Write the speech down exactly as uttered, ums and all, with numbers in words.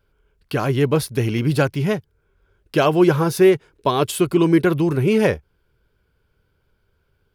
کیا یہ بس دہلی بھی جاتی ہے؟ کیا وہ یہاں سے پانچ سو کلومیٹر دور نہیں ہے؟